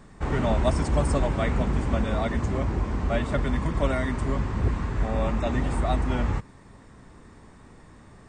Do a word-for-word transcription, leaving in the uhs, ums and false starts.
Genau, was jetzt konstant auch reinkommt, ist meine Agentur, weil ich habe ja eine Cold Calling Agentur und da lege ich für andere